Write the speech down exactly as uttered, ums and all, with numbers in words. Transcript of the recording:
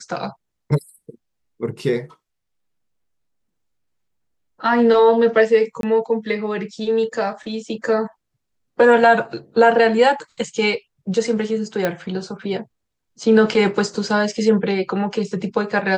Estaba. ¿Por qué? Ay, no, me parece como complejo ver química, física, pero la, la realidad es que yo siempre quise estudiar filosofía, sino que pues tú sabes que siempre como que este tipo de carreras